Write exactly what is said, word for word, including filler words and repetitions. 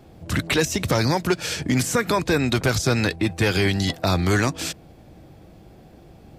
Plus classique, par exemple, une cinquantaine de personnes étaient réunies à Melun.